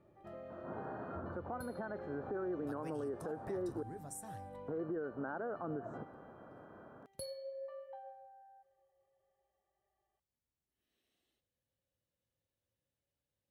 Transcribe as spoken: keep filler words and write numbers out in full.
So quantum mechanics is a theory we normally associate with Riverside. Behavior of matter on the...